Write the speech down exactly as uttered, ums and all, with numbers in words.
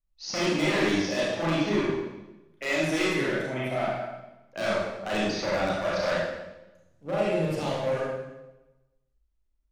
Saint Mary's at twenty-two. And Xavier at twenty-five. Oh, I didn't scroll down that far, sorry. Right in the top order.